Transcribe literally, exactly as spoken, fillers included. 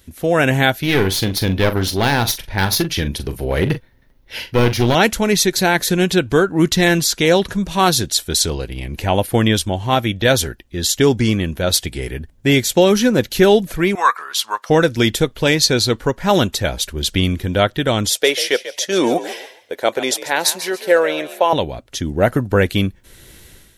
four and a half years since Endeavour's last passage into the void. The July twenty-sixth accident at Burt Rutan's Scaled Composites facility in California's Mojave Desert is still being investigated. The explosion that killed three workers reportedly took place as a propellant test was being conducted on Spaceship Two, the company's passenger-carrying follow-up to record-breaking